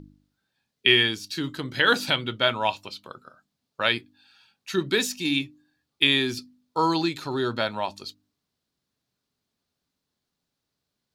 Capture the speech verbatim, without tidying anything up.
is to compare them to Ben Roethlisberger, right? Trubisky is early career Ben Roethlisberger.